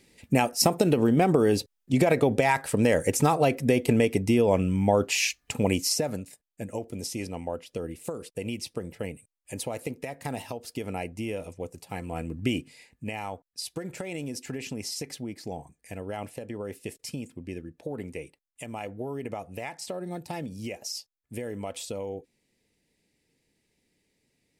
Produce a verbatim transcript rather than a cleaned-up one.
Now, something to remember is you got to go back from there. It's not like they can make a deal on March twenty-seventh and open the season on March thirty-first. They need spring training. And so I think that kind of helps give an idea of what the timeline would be. Now, spring training is traditionally six weeks long, and around February fifteenth would be the reporting date. Am I worried about that starting on time? Yes, very much so.